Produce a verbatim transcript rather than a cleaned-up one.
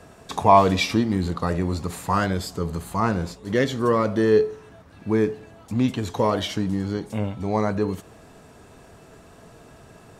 quality street music. Like, it was the finest of the finest. The Gangsta Grill I did with Meek is quality street music. Mm. The one I did with